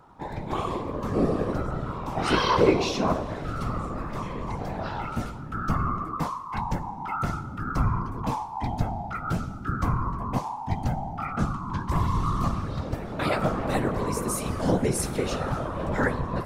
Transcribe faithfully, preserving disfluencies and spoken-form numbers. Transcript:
That's a big shark. I have a better place to see all this fish. Hurry, let's